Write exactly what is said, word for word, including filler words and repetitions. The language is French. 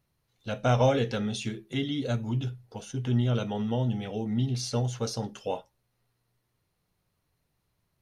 La parole est à Monsieur Élie Aboud, pour soutenir l'amendement numéro mille cent soixante-trois.